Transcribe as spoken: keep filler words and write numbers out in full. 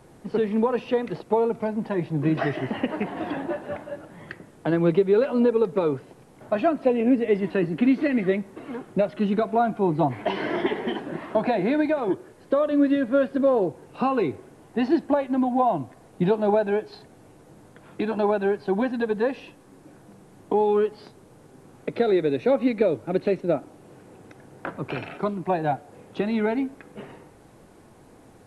Susan, what a shame to spoil the presentation of these dishes. And then we'll give you a little nibble of both. I shan't tell you whose it is you're tasting. Can you say anything? No. That's because you've got blindfolds on. Okay, here we go. Starting with you first of all, Holly. This is plate number one. You don't know whether it's you don't know whether it's a wizard of a dish or it's a Kelly of a dish. Off you go. Have a taste of that. Okay, contemplate that. Jenny, you ready?